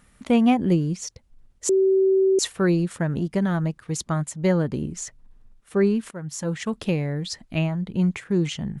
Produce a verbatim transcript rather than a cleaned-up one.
thing at least, free from economic responsibilities, free from social cares and intrusion.